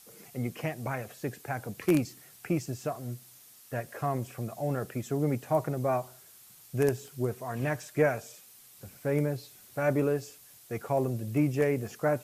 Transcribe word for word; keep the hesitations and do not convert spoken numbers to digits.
And you can't buy a six-pack of peace. Peace is something that comes from the owner of peace. So we're going to be talking about this with our next guest, the famous, fabulous, they call him the D J, the scratch